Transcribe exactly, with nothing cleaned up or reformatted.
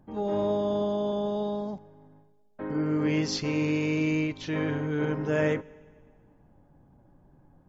Who is he to whom they